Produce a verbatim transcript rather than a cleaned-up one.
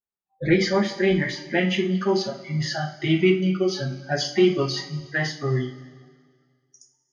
Racehorse trainers Frenchy Nicholson and his son David Nicholson had stables in Prestbury.